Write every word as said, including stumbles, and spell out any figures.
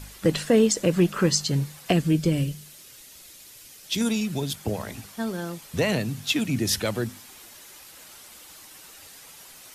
that face every Christian every day. Judy was boring. Hello. Then Judy discovered